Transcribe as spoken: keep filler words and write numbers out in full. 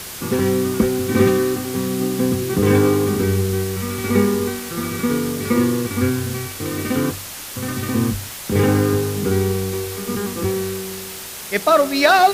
E para o viado